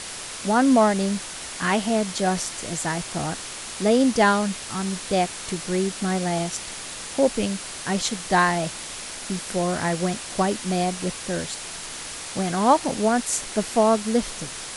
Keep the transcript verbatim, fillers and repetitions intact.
One morning, I had just, as I thought, lain down on the deck to breathe my last, hoping I should die before I went quite mad with thirst, when all at once the fog lifted,